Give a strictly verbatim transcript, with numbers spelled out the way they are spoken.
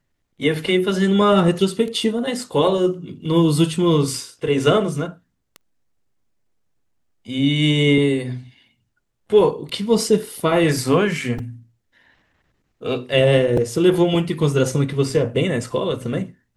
E eu fiquei fazendo uma retrospectiva na escola nos últimos três anos, né? E, pô, o que você faz hoje? É, você levou muito em consideração que você é bem na escola também?